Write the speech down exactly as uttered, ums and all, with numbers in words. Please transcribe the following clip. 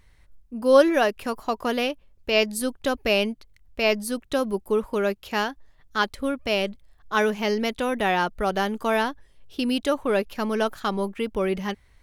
গ'লৰক্ষকসকলে পেডযুক্ত pant, পেডযুক্ত বুকুৰ সুৰক্ষা, আঁঠুৰ পেড আৰু হেলমেটৰ দ্বাৰা প্ৰদান কৰা সীমিত সুৰক্ষামূলক সামগ্ৰী পৰিধান